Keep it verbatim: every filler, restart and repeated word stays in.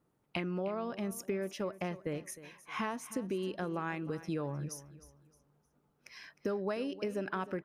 and moral and spiritual ethics has to be aligned with yours. The wait is an opportunity